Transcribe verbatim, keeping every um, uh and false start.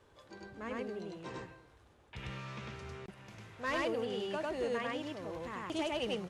ไม้หนูหนีไม้หนูหนีก็คือไม้ยี่โถค่ะที่ใช้กลิ่น